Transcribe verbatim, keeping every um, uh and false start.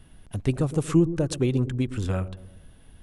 and think of the fruit that's waiting to be preserved.